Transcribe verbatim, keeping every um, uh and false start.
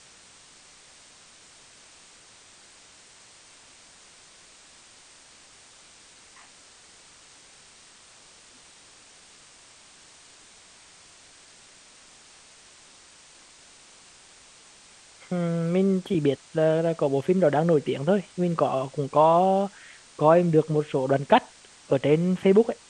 Ừm, mình chỉ biết là, là có bộ phim đó đang nổi tiếng thôi, mình có cũng có coi được một số đoạn cắt ở trên Facebook ấy.